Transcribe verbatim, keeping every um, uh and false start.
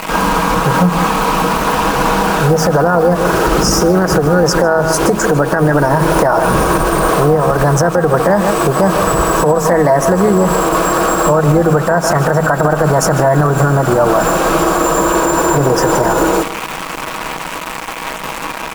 ये से गला हो गया। सेम है सोचना, इसका स्टिच दुपट्टा हमने बनाया क्या ये ऑर्गेन्जा पे दुपट्टा है, ठीक है। फोर साइड लैस लगी हुई है और ये दुपट्टा सेंटर से कट वर्क का जैसे ब्रांड ने ओरिजिनल में दिया हुआ है, ये देख सकते हैं आप।